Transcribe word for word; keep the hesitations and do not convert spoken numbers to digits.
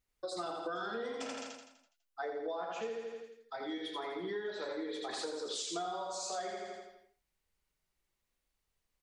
it's not burning. I watch it. I use my ears. I use my sense of smell, sight.